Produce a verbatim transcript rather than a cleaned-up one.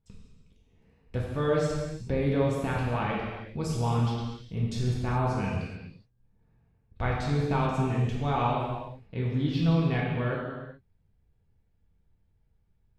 The first Beidou satellite was launched in two thousand. By two thousand twelve, a regional network